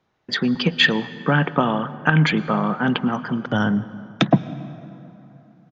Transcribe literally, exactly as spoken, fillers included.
between Kitchell, Brad Barr, Andrew Barr and Malcolm Byrne.